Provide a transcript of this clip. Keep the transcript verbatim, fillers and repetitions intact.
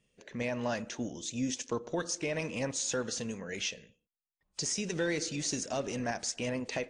command line tools used for port scanning and service enumeration. To see the various uses of in-map scanning, type